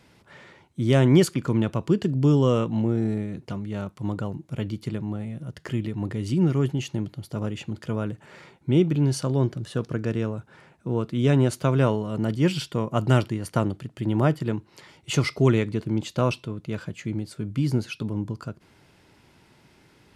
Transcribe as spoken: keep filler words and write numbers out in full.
Я несколько у меня попыток было. Мы там, я помогал родителям, мы открыли магазины розничные, мы там с товарищем открывали мебельный салон, там все прогорело. Вот. И я не оставлял надежды, что однажды я стану предпринимателем. Еще в школе я где-то мечтал, что вот я хочу иметь свой бизнес, чтобы он был как